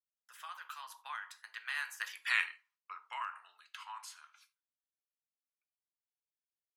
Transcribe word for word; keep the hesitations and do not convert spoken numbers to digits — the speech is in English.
The father calls Bart and demands that he pay, but Bart only taunts him.